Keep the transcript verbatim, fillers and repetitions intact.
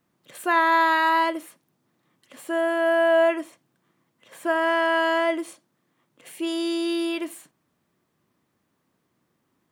الفالف الفلف الفلف الفيلف